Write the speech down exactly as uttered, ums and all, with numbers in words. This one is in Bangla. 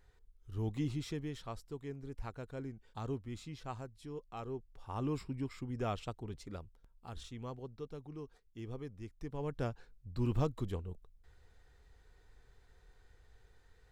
রোগী হিসেবে স্বাস্থ্যকেন্দ্রে থাকাকালীন আরও বেশি সাহায্য, আরও ভালো সুযোগ সুবিধা আশা করেছিলাম, আর সীমাবদ্ধতাগুলো এভাবে দেখতে পাওয়াটা দুর্ভাগ্যজনক।